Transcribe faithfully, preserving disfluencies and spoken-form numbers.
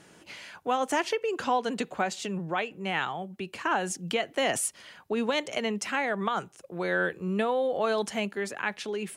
Well, it's actually being called into question right now because, get this, we went an entire month where no oil tankers actually